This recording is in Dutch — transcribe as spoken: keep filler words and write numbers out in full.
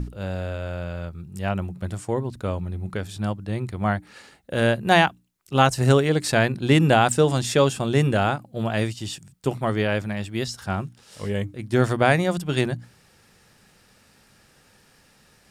Uh, ja, dan moet ik met een voorbeeld komen. Die moet ik even snel bedenken. Maar uh, nou ja, laten we heel eerlijk zijn. Linda, veel van de shows van Linda, om eventjes toch maar weer even naar S B S te gaan. Oh jee. Ik durf er bijna niet over te beginnen.